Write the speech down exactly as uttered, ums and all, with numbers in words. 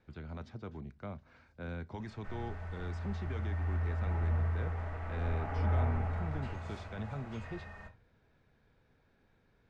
제가 하나 찾아보니까 에, 거기서도 에, 삼십여 개국을 대상으로 했는데 에, 주간 평균 독서 시간이 한국은 세 시